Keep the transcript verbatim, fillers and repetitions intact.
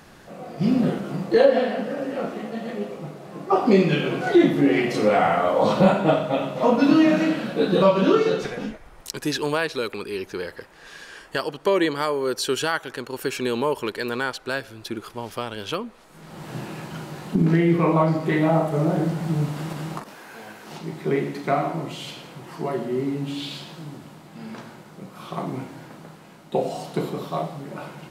Hinder? Ja, ja, ja. Wat minder doen? Je weet wel. Wat bedoel je? Wat bedoel je? Het is onwijs leuk om met Erik te werken. Ja, op het podium houden we het zo zakelijk en professioneel mogelijk. En daarnaast blijven we natuurlijk gewoon vader en zoon. Mega lang theater, hè. De kleedkamers, foyers, gangen, tochtige gangen, ja.